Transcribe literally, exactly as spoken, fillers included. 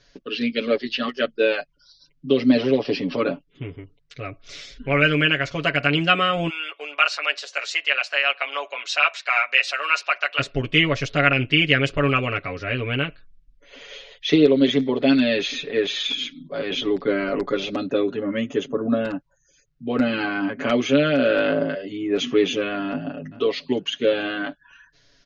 però sí que es va fitxar al cap de dos mesos el fessin fora. Mm-hmm, clar. Molt bé, Domènec, escolta, que tenim demà un, un Barça-Manchester City a l'estadi del Camp Nou, com saps, que bé, serà un espectacle esportiu, això està garantit, i a més per una bona causa, eh, Domènec? Sí, el més important és, és, és el que, el que s'esmenta últimament, que és per una bona causa, eh, i després eh, dos clubs que